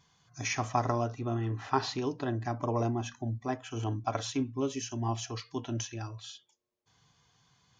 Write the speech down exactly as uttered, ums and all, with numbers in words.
Això fa relativament fàcil trencar problemes complexos en parts simples i sumar els seus potencials.